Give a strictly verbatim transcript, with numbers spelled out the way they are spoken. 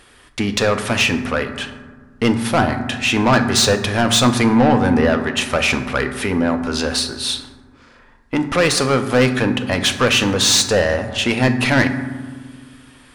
detailed fashion plate. In fact, she might be said to have something more than the average fashion plate female possesses. In place of a vacant, expressionless stare, she had char-